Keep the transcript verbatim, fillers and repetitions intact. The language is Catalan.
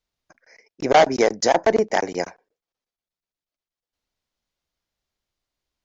I va viatjar per Itàlia.